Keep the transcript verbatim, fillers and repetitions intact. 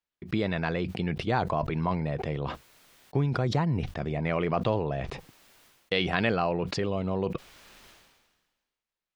pienenä leikkinyt jääkaapin magneeteilla. Kuinka jännittäviä ne olivat olleet. Ei hänellä ollut silloin ollut